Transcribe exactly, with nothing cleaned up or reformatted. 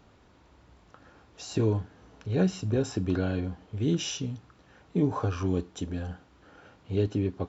все я себя собираю вещи и ухожу от тебя я тебе пока